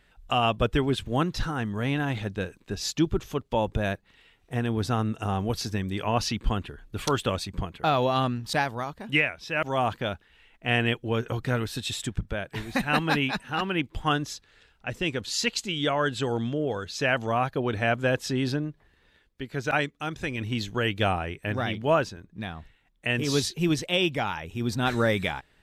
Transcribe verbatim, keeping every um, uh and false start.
Uh, but there was one time Ray and I had the, the stupid football bet, and it was on, um, what's his name, the Aussie punter, the first Aussie punter. Oh, um, Sav Rocca? Yeah, Sav Rocca. And it was, oh, God, it was such a stupid bet. It was how many how many punts, I think of sixty yards or more, Sav Rocca would have that season. Because I, I'm thinking he's Ray Guy, and right. he wasn't. No. And he was he was a guy. He was not Ray Guy.